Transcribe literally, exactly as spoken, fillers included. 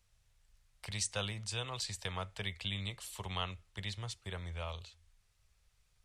Cristal·litza en el sistema triclínic formant prismes piramidals.